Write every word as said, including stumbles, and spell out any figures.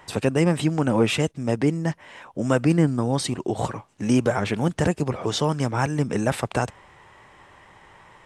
فكان دايما في مناوشات ما بيننا وما بين النواصي الاخرى. ليه بقى؟ عشان وانت راكب الحصان يا معلم، اللفه بتاعتك